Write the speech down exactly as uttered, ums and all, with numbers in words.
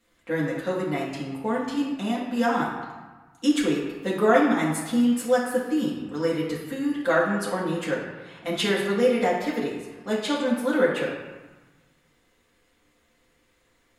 during the COVID nineteen quarantine and beyond. Each week, the Growing Minds team selects a theme related to food, gardens, or nature, and shares related activities like children's literature.